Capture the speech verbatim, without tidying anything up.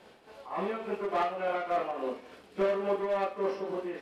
আমিও কিন্তু বাংলা এলাকার মানুষ, জন্মদুয়া আত্মসুপতি